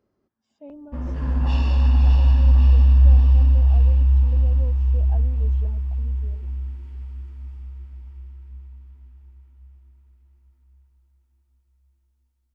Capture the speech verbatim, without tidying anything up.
Famous Kagame abe ikimenya bose abinyujije mu kuririmba.